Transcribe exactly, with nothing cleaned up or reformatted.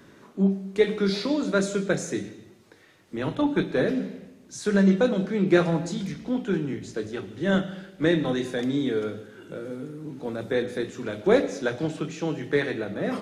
où quelque chose va se passer. Mais en tant que tel, cela n'est pas non plus une garantie du contenu, c'est-à-dire bien, même dans des familles euh, euh, qu'on appelle faites sous la couette, la construction du père et de la mère